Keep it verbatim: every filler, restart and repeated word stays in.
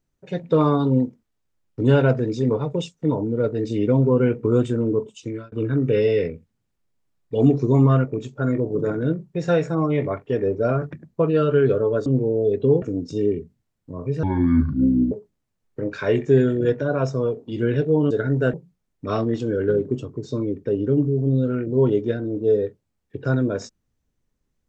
했던 분야라든지 뭐 하고 싶은 업무라든지 이런 거를 보여주는 것도 중요하긴 한데 너무 그것만을 고집하는 것보다는 회사의 상황에 맞게 내가 커리어를 여러 가지 거에도든지 어, 회사 그런 가이드에 따라서 일을 해보는 일을 한다 마음이 좀 열려 있고 적극성이 있다 이런 부분으로 얘기하는 게 좋다는 말씀.